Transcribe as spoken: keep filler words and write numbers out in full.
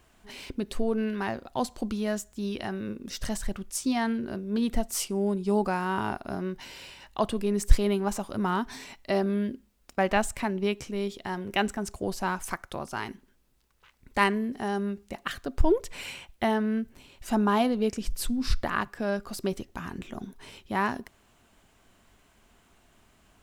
Methoden mal ausprobierst, die ähm, Stress reduzieren, äh, Meditation, Yoga, ähm, autogenes Training, was auch immer, ähm, weil das kann wirklich ein ähm, ganz, ganz großer Faktor sein. Dann ähm, der achte Punkt, ähm, vermeide wirklich zu starke Kosmetikbehandlung. Ja,